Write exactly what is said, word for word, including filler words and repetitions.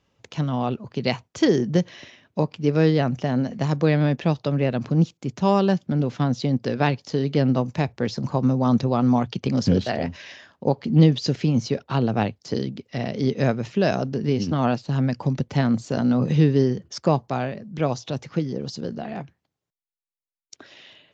kanal och i rätt tid. Och det var ju egentligen, det här började man ju prata om redan på nittiotalet, men då fanns ju inte verktygen, de pepper som kom med one-to-one marketing och så vidare. Och nu så finns ju alla verktyg eh, i överflöd. Det är snarare så här med kompetensen och hur vi skapar bra strategier och så vidare.